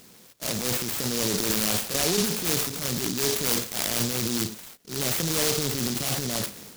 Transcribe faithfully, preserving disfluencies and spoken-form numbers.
uh, versus some of the other dating apps. But I would be curious to kind of get your take on maybe, you know, some of the other things we've been talking about.